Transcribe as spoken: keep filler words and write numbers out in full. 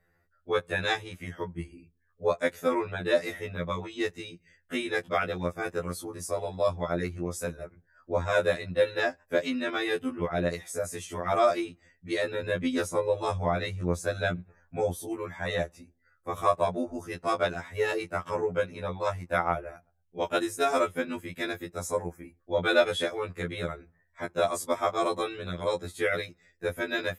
والتناهي في حبه. وأكثر المدائح النبوية قيلت بعد وفاة الرسول صلى الله عليه وسلم، وهذا إن دل فإنما يدل على إحساس الشعراء بأن النبي صلى الله عليه وسلم موصول الحياة، فخاطبوه خطاب الأحياء تقربا إلى الله تعالى. وقد ازدهر الفن في كنف التصرف وبلغ شأوا كبيرا، حتى أصبح غرضا من أغراض الشعر تفنن